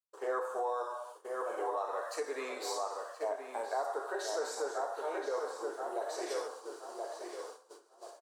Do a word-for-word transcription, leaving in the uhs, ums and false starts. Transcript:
prepare for, prepare and do a lot of activities. A lot of activities. And after Christmas, there's after Christmas, there's relaxation. Relaxation.